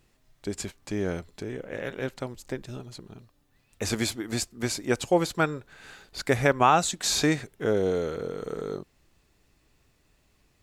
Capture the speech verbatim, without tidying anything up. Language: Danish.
Det, det, det, er, det er alt efter omstændighederne simpelthen. Altså hvis, hvis, hvis, jeg tror, hvis man skal have meget succes øh,